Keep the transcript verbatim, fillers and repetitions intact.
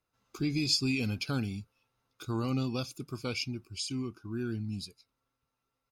Previously an attorney, Corona left the profession to pursue a career in music.